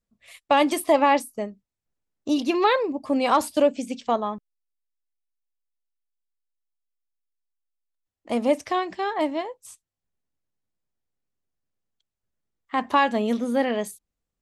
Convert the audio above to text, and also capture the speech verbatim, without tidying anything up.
Bence seversin. İlgin var mı bu konuya? Astrofizik falan. Evet kanka, evet. Ha pardon, yıldızlar arası.